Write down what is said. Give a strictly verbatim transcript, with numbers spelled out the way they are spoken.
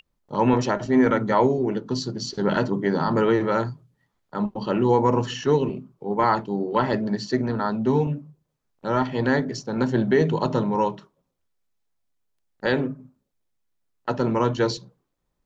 هما مش عارفين يرجعوه لقصة السباقات وكده. عملوا إيه بقى؟ قاموا خلوه هو بره في الشغل، وبعتوا واحد من السجن من عندهم راح هناك استناه في البيت وقتل مراته. حلو. قتل مرات جاسون.